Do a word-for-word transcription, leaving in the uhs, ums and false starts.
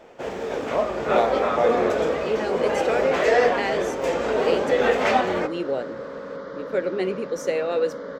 You know, it started as a date, and we won. You've heard of many people say, "Oh, I was